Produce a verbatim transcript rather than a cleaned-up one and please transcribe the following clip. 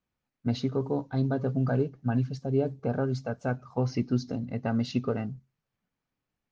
Mexikoko hainbat egunkarik manifestariak terroristatzat jo zituzten eta Mexikoren.